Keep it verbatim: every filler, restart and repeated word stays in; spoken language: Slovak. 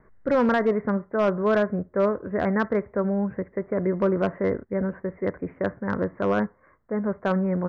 V prvom rade by som chcela zdôrazniť to, že aj napriek tomu, že chcete, aby boli vaše vianočné sviatky šťastné a veselé, tento stav nie je možný.